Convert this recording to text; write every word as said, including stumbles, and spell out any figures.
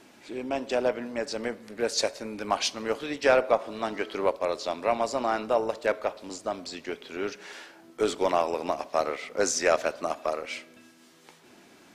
Mən gələ bilməyəcəm, biraz çətindir, maşınım yoxdur, gəlib qapından götürüb aparacam. Ramazan ayında Allah gəlib qapımızdan bizi götürür, öz qonaqlığına aparır, öz ziyafətinə aparır.